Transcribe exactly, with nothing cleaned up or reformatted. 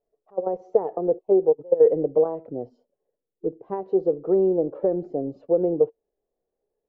how I sat on the table there in the blackness, with patches of green and crimson swimming before